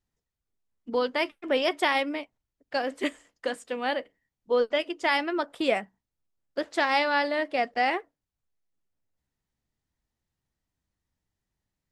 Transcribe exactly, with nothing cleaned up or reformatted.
बोलता है कि भैया चाय में कस्टमर बोलता है कि चाय में मक्खी है। तो चाय वाला कहता है